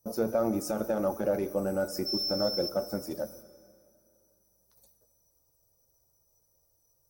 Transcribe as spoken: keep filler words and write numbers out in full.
batzuetan gizartean aukerarik onenak zituztenak elkartzen ziren.